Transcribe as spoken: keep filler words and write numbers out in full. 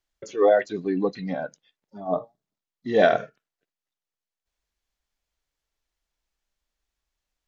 retroactively looking at. Uh, yeah,